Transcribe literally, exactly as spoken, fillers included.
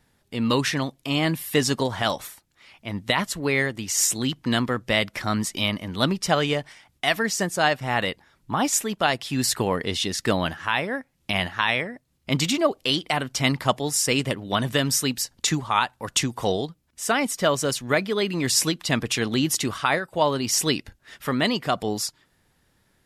emotional and physical health. And that's where the Sleep Number bed comes in. And let me tell you, ever since I've had it, my sleep I Q score is just going higher and higher. And did you know eight out of ten couples say that one of them sleeps too hot or too cold? Science tells us regulating your sleep temperature leads to higher quality sleep. For many couples,